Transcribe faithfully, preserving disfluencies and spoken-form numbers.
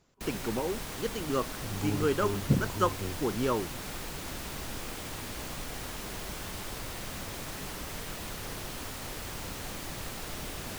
Tỉnh Kiểu Mẫu nhất định được, vì người đông, đất rộng, của nhiều.